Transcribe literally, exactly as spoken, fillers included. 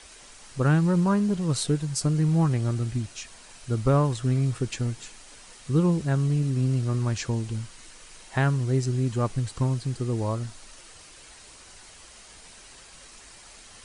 But I am reminded of a certain Sunday morning on the beach, the bells ringing for church, little Emily leaning on my shoulder, Ham lazily dropping stones into the water.